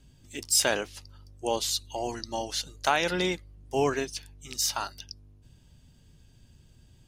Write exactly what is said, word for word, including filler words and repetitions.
itself was almost entirely buried in sand.